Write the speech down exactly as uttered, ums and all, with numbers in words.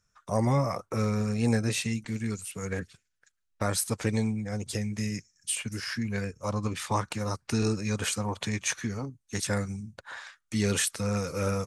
Ama e, yine de şeyi görüyoruz böyle. Verstappen'in yani kendi sürüşüyle arada bir fark yarattığı yarışlar ortaya çıkıyor. Geçen bir yarışta